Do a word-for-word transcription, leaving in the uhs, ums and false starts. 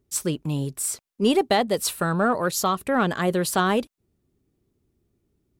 Sleep needs. Need a bed that's firmer or softer on either side?